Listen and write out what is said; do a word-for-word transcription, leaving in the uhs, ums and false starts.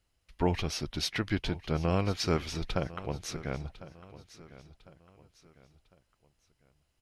brought us a distributed denial of service attack once again.